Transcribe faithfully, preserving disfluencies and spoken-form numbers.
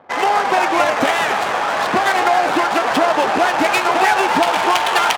More big left hand. Spurring all sorts of trouble. Glenn taking a really close look.